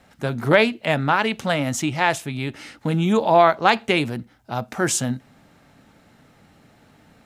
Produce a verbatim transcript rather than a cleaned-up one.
the great and mighty plans he has for you when you are, like David, a person